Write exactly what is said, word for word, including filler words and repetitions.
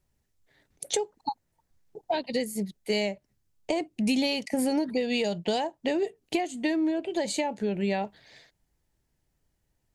Çok agresifti. Hep Dilek kızını dövüyordu. Dövü Gerçi dövmüyordu da şey yapıyordu ya.